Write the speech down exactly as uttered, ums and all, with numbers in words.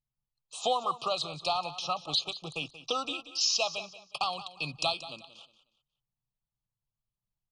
Former President Donald Trump was hit with a thirty-seven count indictment